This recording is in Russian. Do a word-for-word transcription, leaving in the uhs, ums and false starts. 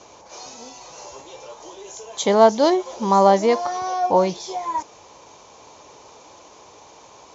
челодой маловек ой